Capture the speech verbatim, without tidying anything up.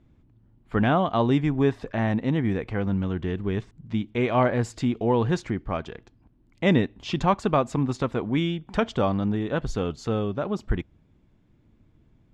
For now, I'll leave you with an interview that Carolyn Miller did with the A R S T Oral History Project. In it, she talks about some of the stuff that we touched on in the episode, so that was pretty cool.